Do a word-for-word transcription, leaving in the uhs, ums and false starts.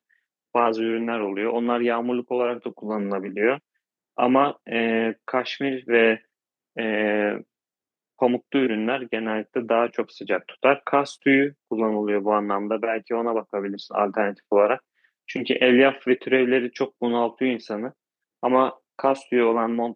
bazı ürünler oluyor. Onlar yağmurluk olarak da kullanılabiliyor. Ama e, kaşmir ve e, pamuklu ürünler genellikle daha çok sıcak tutar. Kas tüyü kullanılıyor bu anlamda. Belki ona bakabilirsin alternatif olarak. Çünkü elyaf ve türevleri çok bunaltıyor insanı. Ama kas tüyü olan mont